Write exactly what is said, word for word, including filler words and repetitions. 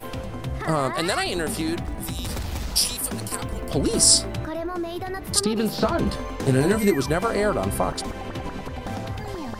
Um, and then I interviewed the chief of the Capitol Police, Stephen Sund, in an interview that was never aired on Fox.